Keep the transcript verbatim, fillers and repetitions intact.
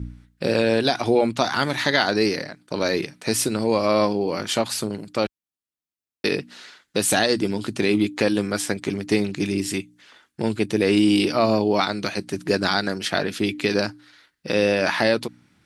آه لا، هو مط... عامل حاجة عادية يعني طبيعية، تحس ان هو اه هو شخص من منطقة، بس عادي ممكن تلاقيه بيتكلم مثلا كلمتين انجليزي، ممكن تلاقيه اه هو عنده حتة جدعنة مش عارف ايه كده. آه حياته